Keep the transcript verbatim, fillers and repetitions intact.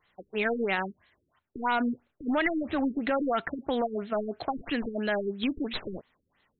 area. Um, I'm wondering if we could go to a couple of uh, questions on the YouTube site.